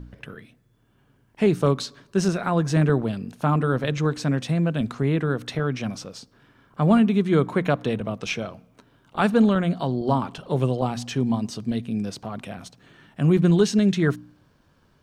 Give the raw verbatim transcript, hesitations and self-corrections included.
Directory. Hey folks, this is Alexander Wynn, founder of Edgeworks Entertainment and creator of Terra Genesis. I wanted to give you a quick update about the show. I've been learning a lot over the last two months of making this podcast, and we've been listening to your